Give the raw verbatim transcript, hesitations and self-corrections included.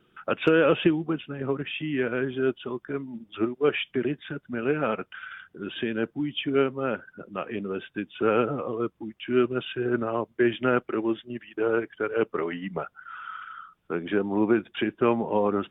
A co je asi vůbec nejhorší, je, že celkem zhruba čtyřicet miliard si nepůjčujeme na investice, ale půjčujeme si na běžné provozní výdaje, které projíme. Takže mluvit přitom o